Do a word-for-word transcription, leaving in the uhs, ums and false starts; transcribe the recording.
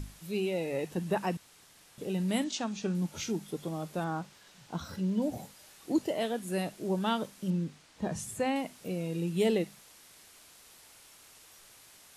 הביא את הדעת, אלמנט שם של נוקשות, זאת אומרת, החינוך, הוא תיאר את זה, הוא אמר, אם תעשה אה, לילד